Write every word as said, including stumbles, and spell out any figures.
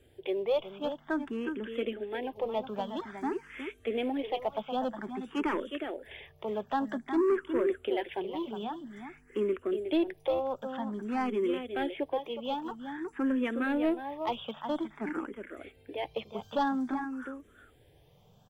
entender, ¿cierto?, que los seres humanos por naturaleza tenemos esa capacidad de proteger a otros. Por lo tanto, ¿qué mejor que la familia, en el contexto familiar, en el espacio cotidiano, son los llamados a ejercer ese rol? Ya escuchando,